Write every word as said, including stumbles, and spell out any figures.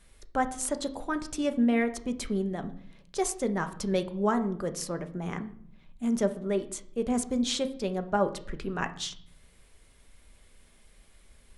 but such a quantity of merit between them, just enough to make one good sort of man, and of late it has been shifting about pretty much.